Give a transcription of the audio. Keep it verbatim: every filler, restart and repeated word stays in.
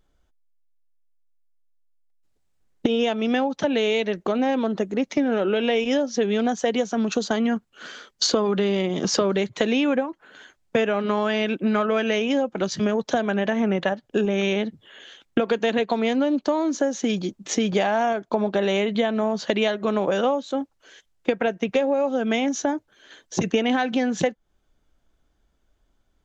Sí, a mí me gusta leer. El Conde de Montecristi no lo he leído, se vio una serie hace muchos años sobre, sobre este libro, pero no, he- no lo he leído, pero sí me gusta de manera general leer. Lo que te recomiendo entonces, si, si ya como que leer ya no sería algo novedoso, que practiques juegos de mesa. Si tienes alguien cerca